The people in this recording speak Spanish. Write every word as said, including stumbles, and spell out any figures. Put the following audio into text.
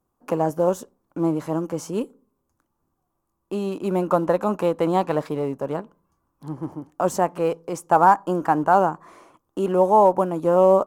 que las dos me dijeron que sí y, y me encontré con que tenía que elegir editorial. O sea que estaba encantada. Y luego, bueno, yo